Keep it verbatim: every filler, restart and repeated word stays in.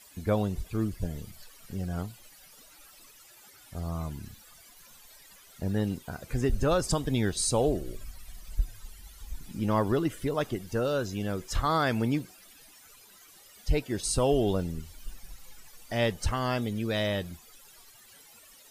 going through things, you know. Um, and then, because uh, it does something to your soul. You know, I really feel like it does. You know, time, when you take your soul and add time and you add